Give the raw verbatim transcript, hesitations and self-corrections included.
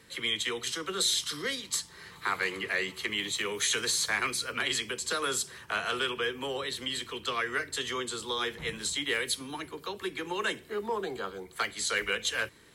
community orchestra, but a street having a community orchestra. This sounds amazing, but to tell us uh, a little bit more, its musical director joins us live in the studio. It's Michael Copley. Good morning. Good morning, Gavin. Thank you so much. Uh,